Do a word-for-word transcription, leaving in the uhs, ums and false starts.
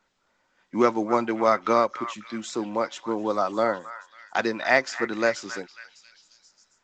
You ever wonder why God put you through so much? When will I learn? I didn't ask for the lessons and